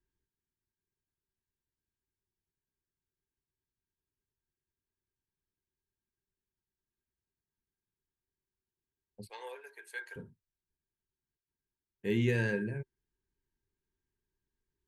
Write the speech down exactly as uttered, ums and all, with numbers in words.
بس انا اقول لك الفكره. هي لعبة